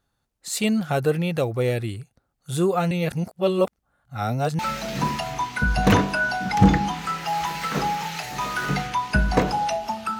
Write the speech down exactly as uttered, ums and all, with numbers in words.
चीन हादोरनि दावबायारि जुआनयिंवल्लभ